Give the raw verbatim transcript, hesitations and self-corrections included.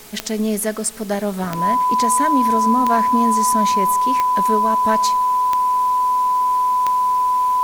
jeszcze nie jest zagospodarowane i czasami w rozmowach międzysąsiedzkich wyłapać